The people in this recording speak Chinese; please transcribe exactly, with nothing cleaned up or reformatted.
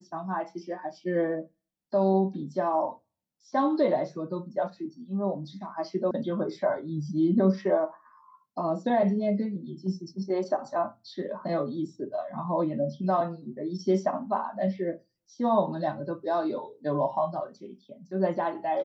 想法其实还是都比较相对来说都比较实际，因为我们至少还是都懂这回事儿，以及就是呃，虽然今天跟你进行这些想象是很有意思的，然后也能听到你的一些想法，但是希望我们两个都不要有流落荒岛的这一天，就在家里待着